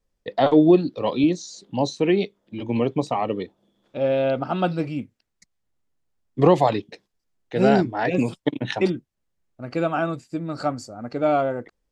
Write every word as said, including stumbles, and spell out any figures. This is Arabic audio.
أول رئيس مصري لجمهورية مصر العربية. آه محمد نجيب. برافو عليك، كده مم. معاك يس نقطتين من خمسة. حلو. انا كده معايا نقطتين من خمسة. انا كده